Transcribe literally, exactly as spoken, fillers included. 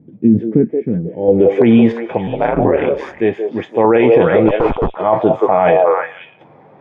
inscription on the frieze commemorates this restoration after the fire.